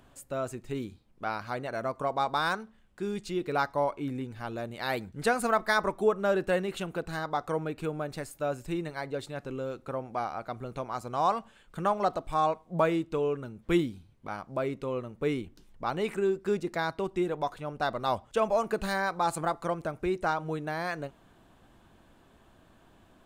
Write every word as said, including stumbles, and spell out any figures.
Manchester City បាទហើយអ្នកដែលរកគ្រាប់បាល់បានគឺជាកីឡាករ Erling Haaland នេះឯងអញ្ចឹងសម្រាប់ការប្រកួតនៅរាត្រីនេះខ្ញុំគិតថាបាទក្រុម Manchester City នឹងអាចយកឈ្នះទៅលើក្រុមបាទកាំភ្លើងធំ Arsenal ក្នុងលទ្ធផល3ទល់នឹង2បាទ3ទល់នឹង2បាទនេះគឺគឺជាការទស្សន៍ទាយរបស់ខ្ញុំតែប៉ុណ្ណោះចុងបងប្អូនគិតថាបាទសម្រាប់ក្រុមទាំងពីរតើមួយណានឹង